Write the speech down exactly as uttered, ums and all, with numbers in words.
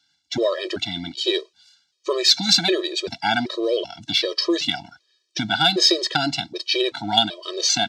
to our entertainment queue. From exclusive interviews with Adam Carolla of the show Truth Yeller, to behind-the-scenes content with Gina Carano on the set